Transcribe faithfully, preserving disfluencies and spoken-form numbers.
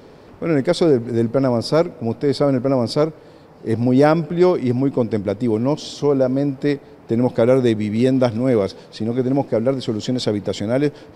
Bueno, en el caso del, del Plan Avanzar, como ustedes saben, el Plan Avanzar es muy amplio y es muy contemplativo. No solamente tenemos que hablar de viviendas nuevas, sino que tenemos que hablar de soluciones habitacionales